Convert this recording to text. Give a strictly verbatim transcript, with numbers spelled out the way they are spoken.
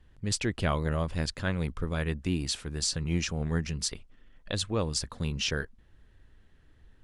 Mister Kalganov has kindly provided these for this unusual emergency, as well as a clean shirt.